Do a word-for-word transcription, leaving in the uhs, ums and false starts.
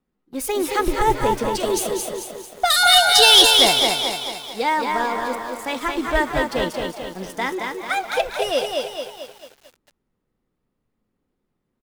You sing happy birthday to Jason. Fine, Jason! Yeah, well, just say happy birthday, Jason. Understand? I'm confused.